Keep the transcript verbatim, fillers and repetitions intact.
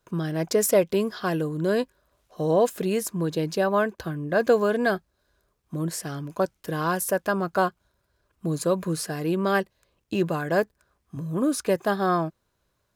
तापमानाचें setting हालोवनय हो fridge म्हजें जेवण थंड दवरना म्हूण सामको त्रास जाता म्हाका. म्हजो भुसारी माल इबाडत म्हूण हुसकेतां हांव.